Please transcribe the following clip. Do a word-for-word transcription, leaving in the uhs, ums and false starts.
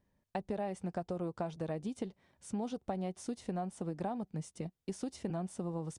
опираясь на которую каждый родитель сможет понять суть финансовой грамотности и суть финансового воспитания.